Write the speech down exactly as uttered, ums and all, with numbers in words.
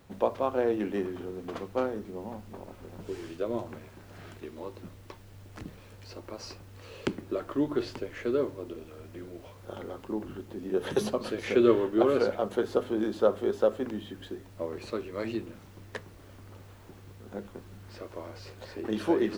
Pas pareil, les, je, pas évidemment. Oui, évidemment, mais les modes, ça passe. La Clouque, c'est un chef-d'œuvre d'humour. Ah, la Clouque, je te dis, ça c'est un chef-d'œuvre burlesque. En fait, ça fait, ça, fait, ça fait du succès. Ah oui, ça j'imagine. D'accord. Ça passe. Il faut, il,